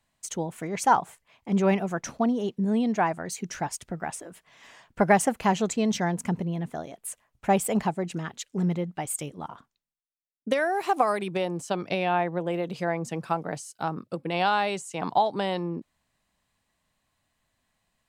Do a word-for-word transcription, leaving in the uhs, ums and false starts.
tool for yourself and join over twenty-eight million drivers who trust Progressive. Progressive Casualty Insurance Company and Affiliates. Price and coverage match limited by state law. There have already been some A I-related hearings in Congress. Um, OpenAI, Sam Altman.